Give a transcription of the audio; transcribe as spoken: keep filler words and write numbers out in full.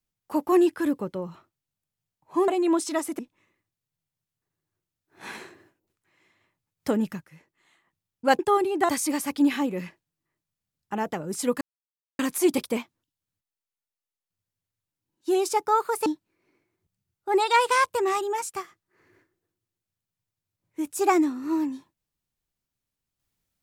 ここに来ること本誰にも知らせて。とにかく本当に私が先に入る。あなたは後ろからついてきて。勇者候補生にお願いがあってまいりました。うちらの王に